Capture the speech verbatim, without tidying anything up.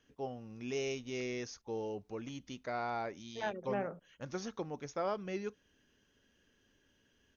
con leyes, con política y Claro, con... claro. Entonces como que estaba medio